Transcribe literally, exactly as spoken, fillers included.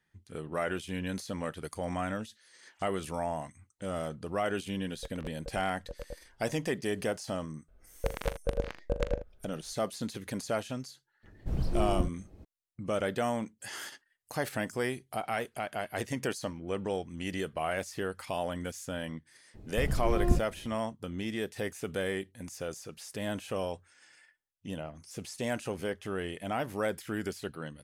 the writers' union, similar to the coal miners. I was wrong. Uh, the writers' union is going to be intact. I think they did get some, I don't know, substantive concessions. Um, but I don't, quite frankly, I, I, I think there's some liberal media bias here calling this thing. They call it exceptional. The media takes the bait and says substantial, you know, substantial victory. And I've read through this agreement.